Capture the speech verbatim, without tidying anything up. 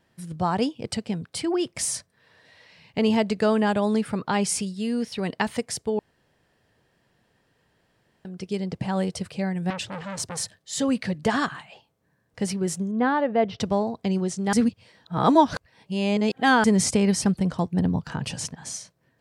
the body. It took him two weeks. And he had to go not only from I C U through an ethics board to get into palliative care and eventually hospice so he could die. Because he was not a vegetable and he was not in a state of something called minimal consciousness.